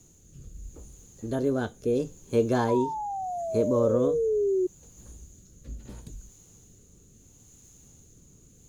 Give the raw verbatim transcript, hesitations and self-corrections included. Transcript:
dari wake hegai heboro